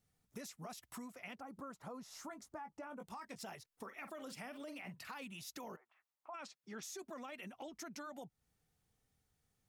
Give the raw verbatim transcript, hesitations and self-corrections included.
This rust-proof anti-burst hose shrinks back down to pocket size for effortless handling and tidy storage. Plus, your super light and ultra-durable